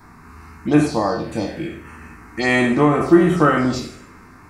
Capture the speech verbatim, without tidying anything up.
misfire detected. And during the freeze frame,